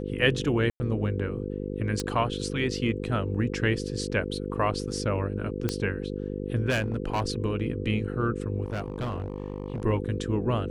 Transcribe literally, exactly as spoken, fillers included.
He edged away from the window, and as cautiously as he had come, retraced his steps across the cellar and up the stairs, and then, the possibility of being heard from without gone, he broke into a run,